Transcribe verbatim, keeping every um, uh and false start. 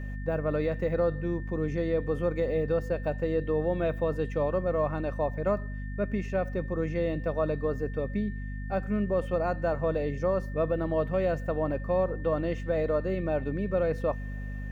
در ولایت هرات دو پروژه بزرگ احداث قطعه دوم فاز چهارم راهن خاف-هرات و پیشرفت پروژه انتقال گاز تاپی اکنون با سرعت در حال اجراست و به نمادهای از توان کار، دانش و اراده مردمی برای ساخت